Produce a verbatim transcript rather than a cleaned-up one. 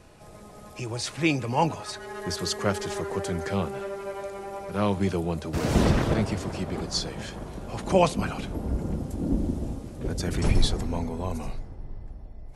He was fleeing the Mongols. This was crafted for Khotun Khan. But I'll be the one to wear it. Thank you for keeping it safe. Of course, my lord. That's every piece of the Mongol armor.